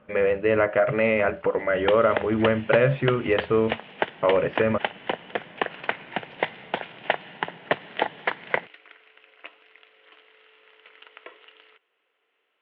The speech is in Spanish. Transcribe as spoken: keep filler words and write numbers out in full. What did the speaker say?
me vende la carne al por mayor a muy buen precio y eso favorece más.